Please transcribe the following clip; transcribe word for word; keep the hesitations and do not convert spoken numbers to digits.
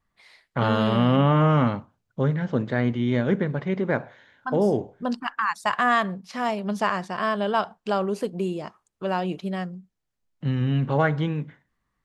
อ่อืมาโอ้ยน่าสนใจดีอ่ะเอ้ยเป็นประเทศที่แบบมันโอ้มันสะอาดสะอ้านใช่มันสะอาดสะอ้านแล้วเราเรารู้สึกดีอะเวลาอยู่ที่นั่นอืมเพราะว่ายิ่ง